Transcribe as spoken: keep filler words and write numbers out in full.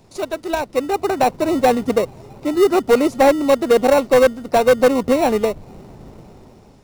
Kendrapara doctor ही जानी थे कि पुलिस बाहिनी रेफराल कागज धरी उठे आनिले